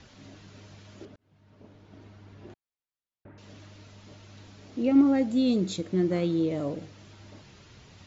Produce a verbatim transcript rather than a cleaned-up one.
Я младенчик надоел.